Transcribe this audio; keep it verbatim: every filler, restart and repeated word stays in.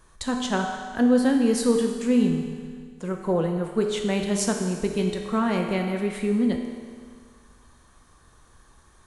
touch her, and was only a sort of dream, the recalling of which made her suddenly begin to cry again every few minutes.